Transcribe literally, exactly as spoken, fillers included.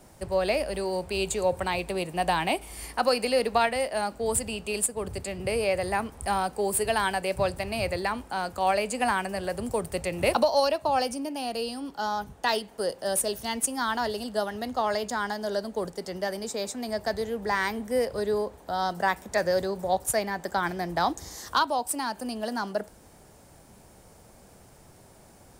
ഇതുപോലെ ഒരു page open ആയിട്ട് വരുന്നതാണ്. അപ്പോൾ ഇതിൽ ഒരുപാട് കോഴ്സ് ഡീറ്റെയിൽസ് കൊടുത്തിട്ടുണ്ട്, ഏതെല്ലാം കോഴ്സുകളാണ്, അതേപോലെ തന്നെ ഏതെല്ലാം കോളേജുകളാണെന്നുള്ളതും കൊടുത്തിട്ടുണ്ട്. അപ്പോൾ ഓരോ കോളേജിൻ്റെ നേരെയും ടൈപ്പ് സെൽഫ് ഫിനാൻസിങ് ആണോ അല്ലെങ്കിൽ ഗവൺമെൻറ് കോളേജ് ആണോ എന്നുള്ളതും കൊടുത്തിട്ടുണ്ട്. അതിന് ശേഷം നിങ്ങൾക്കതൊരു ബ്ലാങ്ക് ഒരു ബ്രാക്കറ്റ്, അത് ഒരു ബോക്സ് അതിനകത്ത് കാണുന്നുണ്ടാവും. ആ ബോക്സിനകത്ത് നിങ്ങൾ നമ്പർ